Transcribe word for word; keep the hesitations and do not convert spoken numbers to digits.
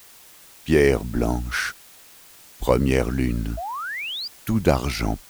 Pierre blanche, première lune, tout d'argent